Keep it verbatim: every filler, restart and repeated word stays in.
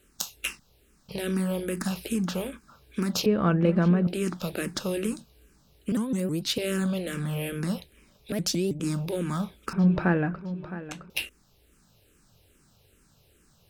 Namirembe cathedral ma tye ot lega madit pa katoli inonge i wi cere me Namirembe ma tye idye boma Kampala.